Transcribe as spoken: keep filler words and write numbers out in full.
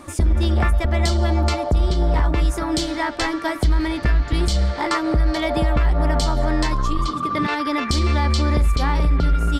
Something extra better when melody. I always only that prank cause my many top trees. Along the melody, I ride with a puff on my cheese. He's get the night gonna breathe life through the sky into the sea.